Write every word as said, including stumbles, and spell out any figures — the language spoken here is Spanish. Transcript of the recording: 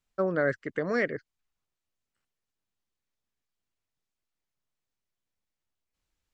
una vez que te mueres.